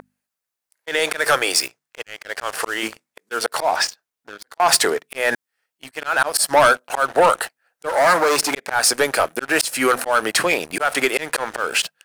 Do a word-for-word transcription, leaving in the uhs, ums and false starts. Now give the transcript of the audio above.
It ain't going to come easy. It ain't going to come free. There's a cost. There's a cost to it. And you cannot outsmart hard work. There are ways to get passive income. They're just few and far in between. You have to get income first.